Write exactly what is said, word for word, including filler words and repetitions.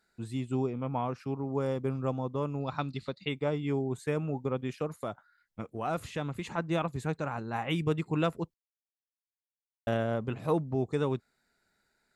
وزيزو وامام عاشور وبن رمضان وحمدي فتحي جاي وسام وجراديشار ف وقفشه، ما فيش حد يعرف يسيطر على اللعيبه دي كلها في أوضة- آه، بالحب وكده.